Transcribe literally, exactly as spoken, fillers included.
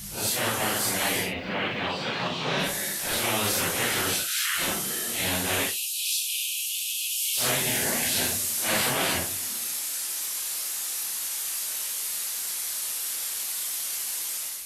The spare parts and everything, everything else that comes with it, as well as their pictures. And uh, so anything you're interested in, thanks for watching.